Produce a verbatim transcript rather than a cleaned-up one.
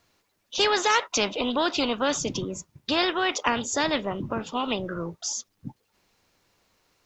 He was active in both universities' Gilbert and Sullivan performing groups.